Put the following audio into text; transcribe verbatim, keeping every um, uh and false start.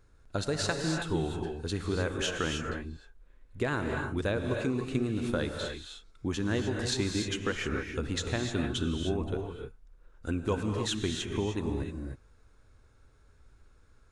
As they sat and talked as if without restraint, Gan, without looking the king in the face, was enabled to see the expression of his countenance in the water, and governed his speech accordingly.